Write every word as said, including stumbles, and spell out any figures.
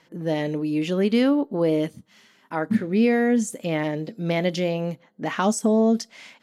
than we usually do with our careers and managing the household.